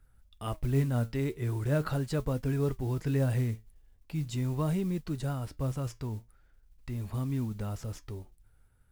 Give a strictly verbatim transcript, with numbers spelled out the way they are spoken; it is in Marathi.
आपले नाते एवढ्या खालच्या पातळीवर पोहोचले आहे की जेव्हाही मी तुझ्या आसपास असतो तेव्हा मी उदास असतो.